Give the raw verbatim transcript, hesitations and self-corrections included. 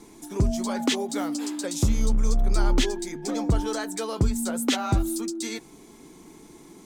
Скручивать кокон, тащи ублюдка на боки. Будем пожирать с головы состав сути.